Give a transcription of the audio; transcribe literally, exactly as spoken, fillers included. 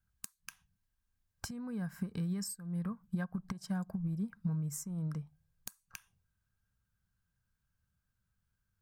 Ttiimu yaffe ey'essomero yakutte kyakubiri mu misinde.